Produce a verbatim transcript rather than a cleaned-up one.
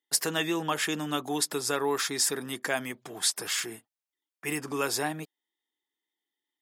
остановил машину на густо заросшей сорняками пустоши. Перед глазами